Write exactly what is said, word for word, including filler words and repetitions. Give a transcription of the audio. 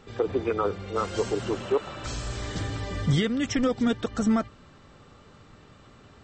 стратегияны финансылык ресурс жок. Эмне үчүн өкмөттүк кызмат